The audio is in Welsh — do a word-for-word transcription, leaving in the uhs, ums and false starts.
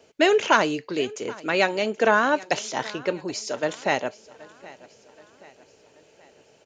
Mewn rhai gwledydd mae angen gradd bellach i gymhwyso fel fferm.